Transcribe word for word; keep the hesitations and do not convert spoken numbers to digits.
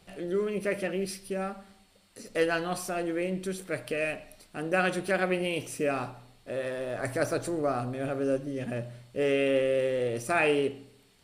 L'unica che rischia è la nostra Juventus, perché andare a giocare a Venezia, eh, a casa tua, mi verrebbe da dire, e sai,